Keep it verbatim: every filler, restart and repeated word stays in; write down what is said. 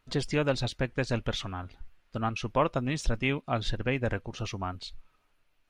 Gestió dels aspectes del personal, donant suport administratiu al Servei de Recursos Humans.